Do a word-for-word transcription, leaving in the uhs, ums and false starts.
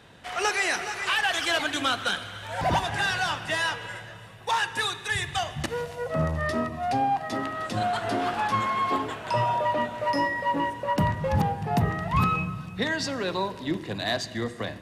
Look here. I got to get up and do my thing. I'm going to count it off, Jab. One, two, three, four. Here's a riddle you can ask your friend.